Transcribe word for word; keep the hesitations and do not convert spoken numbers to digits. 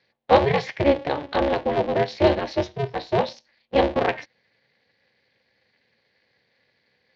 Obra escrita amb la col·laboració dels seus professors i amb correcció.